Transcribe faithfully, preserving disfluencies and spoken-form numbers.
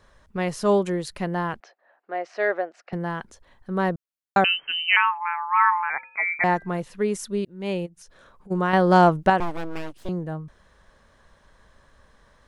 My soldiers cannot, my servants cannot, and my back my three sweet maids, whom I love better than my kingdom.